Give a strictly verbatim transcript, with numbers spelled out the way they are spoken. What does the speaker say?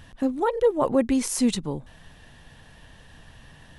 I wonder what would be suitable.